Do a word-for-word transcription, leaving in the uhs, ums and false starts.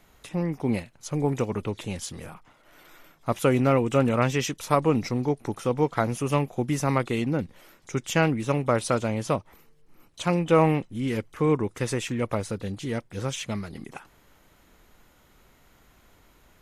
틴궁에 성공적으로 도킹했습니다. 앞서 이날 오전 열한 시 십사 분 중국 북서부 간수성 고비 사막에 있는 주치안 위성 발사장에서 창정 이 에프 로켓에 실려 발사된 지 약 여섯 시간 만입니다.